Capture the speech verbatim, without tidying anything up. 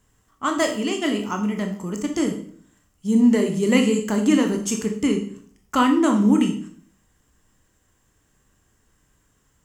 அந்த இலைகளை அவனிடம் கொடுத்துட்டு, இந்த இலையை கையில வச்சுக்கிட்டு கண்ணை மூடி